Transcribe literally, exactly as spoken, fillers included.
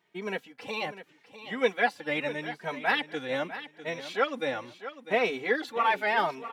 Even if you can't, if you, can't you investigate you and then you come back to them and show them, hey, here's what I found.